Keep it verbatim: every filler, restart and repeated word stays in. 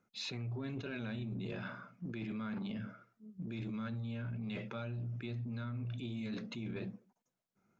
Se encuentra en la India, Birmania, Birmania, Nepal, Vietnam y el Tíbet.